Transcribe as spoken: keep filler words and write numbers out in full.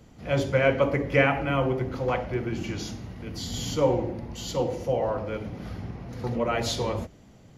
as bad, but the gap now with the collective is just, it's so, so far that from what I saw.